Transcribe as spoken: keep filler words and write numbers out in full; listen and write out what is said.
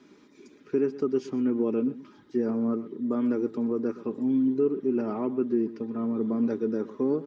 ফেরেশতাদের সামনে বলেন যে আমার বান্দাকে তোমরা দেখো, উনজুর ইলা আবদি, তোমরা আমার বান্দাকে দেখো